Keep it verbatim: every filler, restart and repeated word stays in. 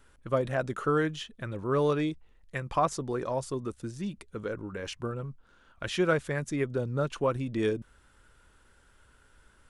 if I'd had the courage and the virility, and possibly also the physique of Edward Ashburnham, I should, I fancy, have done much what he did.